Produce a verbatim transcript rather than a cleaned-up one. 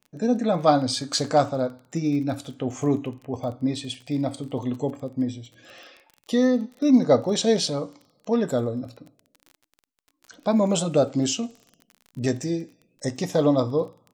δεν αντιλαμβάνεσαι ξεκάθαρα τι είναι αυτό το φρούτο που θα τμήσεις, τι είναι αυτό το γλυκό που θα τμήσεις. Και δεν είναι κακό, ίσα ίσα πολύ καλό είναι αυτό. Πάμε όμως να το ατμίσω, γιατί εκεί θέλω να δω